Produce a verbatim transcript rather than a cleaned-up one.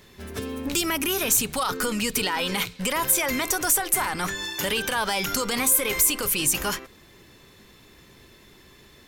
Dimagrire si può con Beauty Line, grazie al metodo Salzano. Ritrova il tuo benessere psicofisico.